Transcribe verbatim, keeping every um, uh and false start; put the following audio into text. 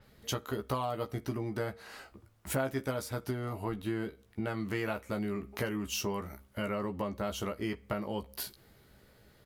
Csak találgatni tudunk, de feltételezhető, hogy nem véletlenül került sor erre a robbantásra éppen ott.